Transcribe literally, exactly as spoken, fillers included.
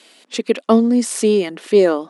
She could only see and feel